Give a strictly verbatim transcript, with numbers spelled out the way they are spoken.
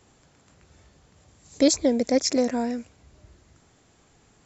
песня обитатели рая